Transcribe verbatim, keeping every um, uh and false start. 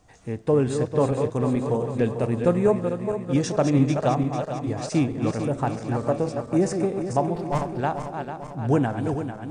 Eh, todo el sector económico del territorio, y eso también indica, y así lo reflejan los datos, y es que vamos a la buena vida.